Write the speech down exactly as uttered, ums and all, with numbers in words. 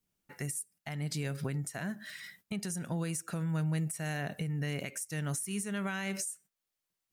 this energy of winter. It doesn't always come when winter in the external season arrives.